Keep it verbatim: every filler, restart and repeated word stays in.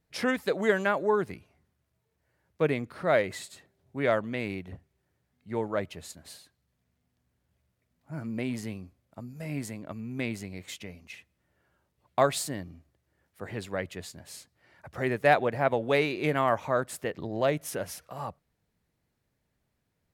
Truth that we are not worthy, but in Christ we are made your righteousness. An amazing, amazing, amazing exchange. Our sin for his righteousness. I pray that that would have a way in our hearts that lights us up